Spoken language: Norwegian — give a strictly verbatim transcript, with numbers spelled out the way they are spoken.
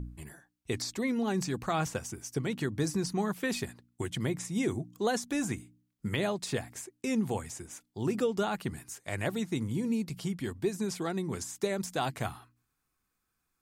It streamlines your processes to make your business more efficient, which makes you less busy. Mail checks, invoices, legal documents, and everything you need to keep your business running with Stamps dot com.